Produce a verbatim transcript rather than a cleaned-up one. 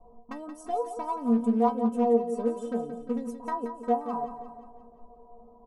I am so sorry you do not enjoy exertion. It is quite sad.